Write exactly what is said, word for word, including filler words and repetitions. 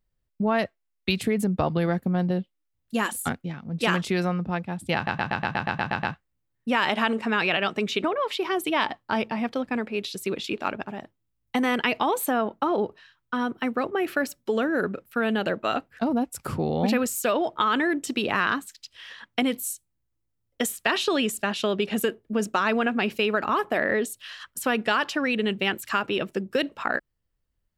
what Beach Reads and Bubbly recommended? Yes. Uh, yeah. When she, yeah. when she was on the podcast. Yeah. Yeah. It hadn't come out yet. I don't think she, don't know if she has yet. I, I have to look on her page to see what she thought about it. And then I also, oh, um, I wrote my first blurb for another book. Oh, that's cool. Which I was so honored to be asked. And it's especially special because it was by one of my favorite authors. So I got to read an advanced copy of The Good Part.